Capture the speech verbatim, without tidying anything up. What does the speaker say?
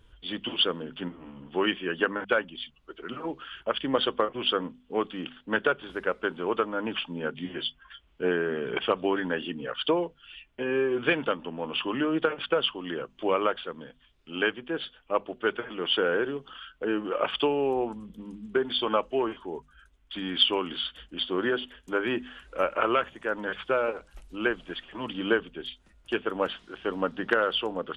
ζητούσαμε την βοήθεια για μετάγγιση του πετρελαίου. Αυτοί μας απαντούσαν ότι μετά τις δεκαπέντε, όταν ανοίξουν οι αντλίες, ε, θα μπορεί να γίνει αυτό. Ε, δεν ήταν το μόνο σχολείο, ήταν εφτά σχολεία που αλλάξαμε λέβητες από πετρέλαιο σε αέριο. Ε, αυτό μπαίνει στον απόϊχο της όλης ιστορίας. Δηλαδή α, αλλάχθηκαν εφτά λέβητες, καινούργιοι λέβητες και θερμα, θερματικά σώματα